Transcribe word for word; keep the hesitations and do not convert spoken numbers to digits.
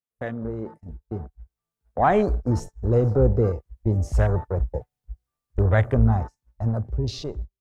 family and team. Why is Labor Day being celebrated? To recognize and appreciate